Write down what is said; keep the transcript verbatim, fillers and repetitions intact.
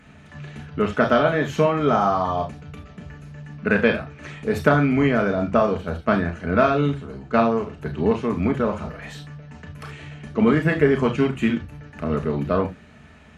Los catalanes son la repera. Están muy adelantados a España en general, son educados, respetuosos, muy trabajadores. Como dicen que dijo Churchill, cuando le preguntaron